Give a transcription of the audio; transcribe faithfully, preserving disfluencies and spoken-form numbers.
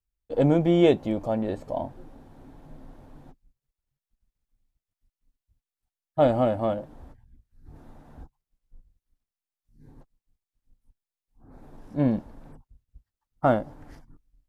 エムビーエー っていう感じですか？はいはいはい。うん。はい。